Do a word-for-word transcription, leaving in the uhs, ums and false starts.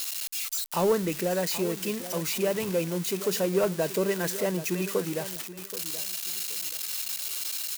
Hauen deklarazioekin auziaren gainontzeko saioak datorren astean itzuliko dira.